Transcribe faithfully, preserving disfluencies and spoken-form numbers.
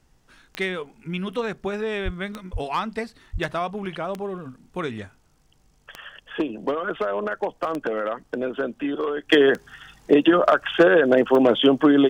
que minutos después de o antes ya estaba publicado por, por ella. Sí, bueno, esa es una constante, ¿verdad? En el sentido de que ellos acceden a información privilegiada